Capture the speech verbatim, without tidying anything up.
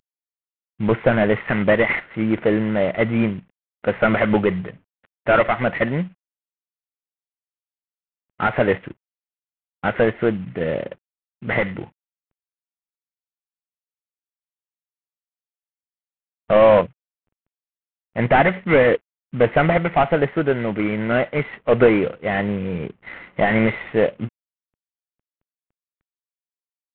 بص انا لسه امبارح في فيلم قديم بس انا بحبه جدا. تعرف احمد حلمي؟ عسل اسود. عسل اسود آه، بحبه. اه انت عارف آه، بس انا بحب في عسل اسود انه بيناقش قضية يعني. يعني مش